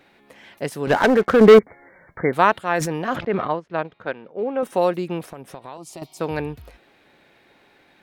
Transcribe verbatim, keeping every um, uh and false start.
Es wurde angekündigt, Privatreisen nach dem Ausland können ohne Vorliegen von Voraussetzungen